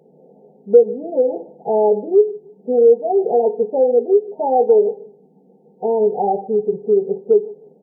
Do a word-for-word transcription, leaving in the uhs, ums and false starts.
the view, uh, these tools, I like to say that these toggle on and off, you can see the six